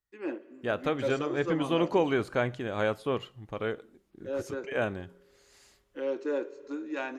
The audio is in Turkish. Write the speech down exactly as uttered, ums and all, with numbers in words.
Değil mi? Ya tabii canım, Yaşadığımız hepimiz onu zamanlarda. kolluyoruz kanki. Hayat zor. Para Evet, kısıtlı evet. yani. Evet, evet. Yani